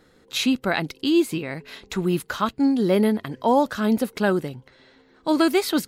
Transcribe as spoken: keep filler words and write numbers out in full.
cheaper and easier to weave cotton, linen and all kinds of clothing. Although this was